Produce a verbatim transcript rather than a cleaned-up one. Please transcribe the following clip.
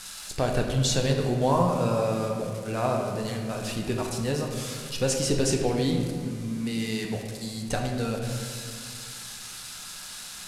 C'est par étape d'une semaine au moins. Euh, bon, là, Daniel Felipe Martinez, je sais pas ce qui s'est passé pour lui, mais bon, il termine.